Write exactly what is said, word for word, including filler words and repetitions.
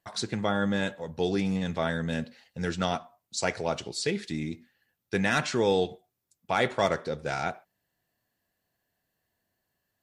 toxic environment or bullying environment, and there's not psychological safety, the natural byproduct of that